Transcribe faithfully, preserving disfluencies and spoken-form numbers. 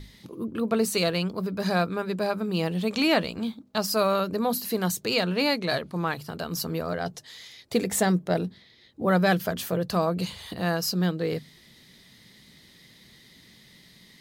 globalisering och vi behöver, men vi behöver mer reglering. Alltså det måste finnas spelregler på marknaden som gör att till exempel våra välfärdsföretag eh, som ändå är